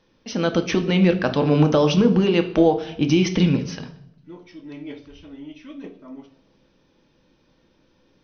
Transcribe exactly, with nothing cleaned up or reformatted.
на этот чудный мир, к которому мы должны были по идее стремиться. Ну, чудный мир совершенно не чудный, потому что